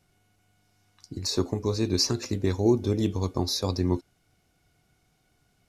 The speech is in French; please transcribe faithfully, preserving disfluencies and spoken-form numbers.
Il se composait de cinq libéraux, deux libres penseurs démocrates.